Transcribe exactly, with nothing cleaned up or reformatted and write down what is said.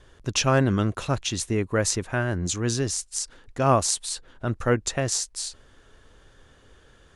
The Chinaman clutches the aggressive hands, resists, gasps, and protests.